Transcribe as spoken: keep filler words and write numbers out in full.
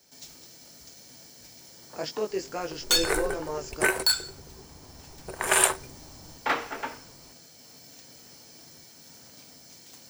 А что ты скажешь про Илона Маска?